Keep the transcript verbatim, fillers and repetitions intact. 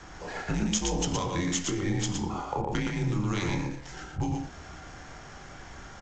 And he talked about the experience of being in the ring.